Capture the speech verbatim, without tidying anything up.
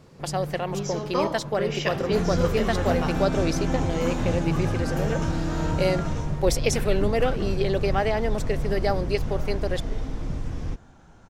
Pasado cerramos con quinientas cuarenta y cuatro mil cuatrocientas cuarenta y cuatro visitas, no diré que es difícil ese número, eh, pues ese fue el número y en lo que va de año hemos crecido ya un diez por ciento respecto